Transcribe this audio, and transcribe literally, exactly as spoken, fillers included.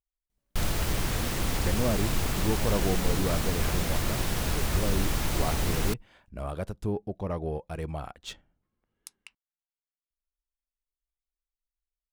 Januari nĩguo ũkoragwo mweri wa mbere harĩ mwaka, Februari wa kerĩ, na wa gatatũ ũkoragwo arĩ March.